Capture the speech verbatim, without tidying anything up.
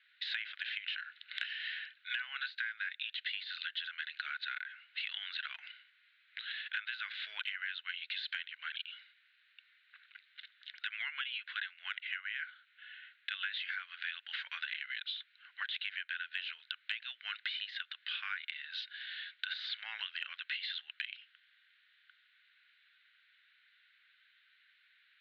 safe for the future. Now understand that each piece is legitimate in God's eye. He owns it all. And these are four areas where you can spend your money. The more money you put in one area, the less you have available for other areas. Or to give you a better visual, the bigger one piece of the pie is, the smaller the other pieces will be.